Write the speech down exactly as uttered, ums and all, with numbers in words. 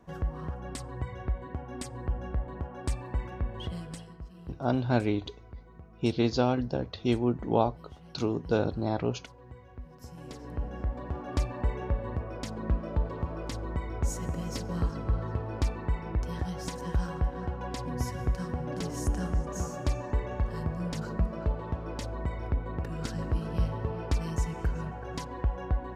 Unhurried, he resolved that he would walk through the narrow street.